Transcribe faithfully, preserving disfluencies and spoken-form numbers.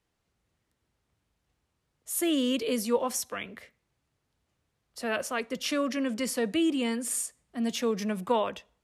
Seed is your offspring. So that's like the children of disobedience and the children of God.